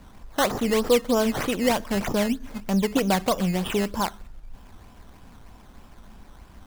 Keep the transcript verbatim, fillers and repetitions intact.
Hot Siloso Tours Shipyard Crescent and Bukit Batok Industrial Park.